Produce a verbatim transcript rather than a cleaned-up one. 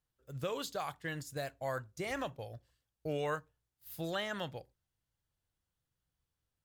those doctrines that are damnable or flammable.